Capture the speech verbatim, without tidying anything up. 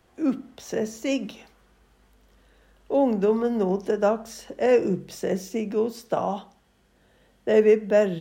Obsessig. Ungdommen nå til dags er obsessig og sta. De vil bare